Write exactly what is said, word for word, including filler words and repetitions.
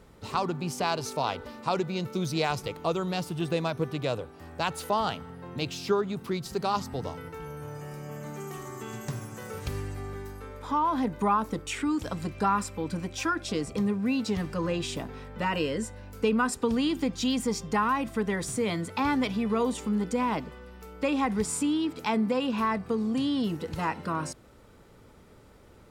how to be satisfied, how to be enthusiastic, other messages they might put together. That's fine. Make sure you preach the gospel, though. Paul had brought the truth of the gospel to the churches in the region of Galatia. That is, they must believe that Jesus died for their sins and that he rose from the dead. They had received and they had believed that gospel.